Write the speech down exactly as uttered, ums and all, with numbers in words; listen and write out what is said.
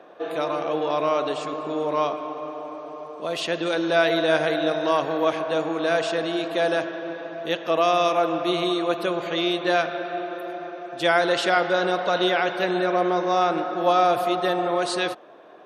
شكر أو أراد شكورا، وأشهد أن لا إله إلا الله وحده لا شريك له إقراراً به وتوحيداً، جعل شعبان طليعة لرمضان وافداً وسفيراً